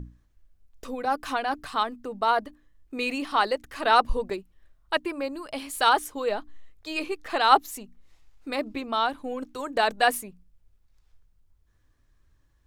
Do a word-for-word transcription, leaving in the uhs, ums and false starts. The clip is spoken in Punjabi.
ਥੋੜ੍ਹਾ ਖਾਣਾ ਖਾਣ ਤੋਂ ਬਾਅਦ ਮੇਰੀ ਹਾਲਤ ਖ਼ਰਾਬ ਹੋ ਗਈ ਅਤੇ ਮੈਨੂੰ ਅਹਿਸਾਸ ਹੋਇਆ ਕੀ ਇਹ ਖ਼ਰਾਬ ਸੀ। ਮੈਂ ਬਿਮਾਰ ਹੋਣ ਤੋਂ ਡਰਦਾ ਸੀ।